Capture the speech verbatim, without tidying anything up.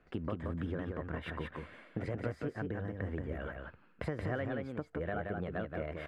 Kybot v bílém poprašku. Dřepře si, aby lépe viděl. Přes heleně stopy relativně velké